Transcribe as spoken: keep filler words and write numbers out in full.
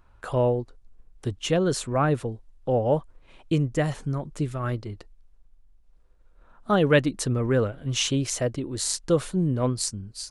called The Jealous Rival, or In Death Not Divided. I read it to Marilla and she said it was stuff and nonsense.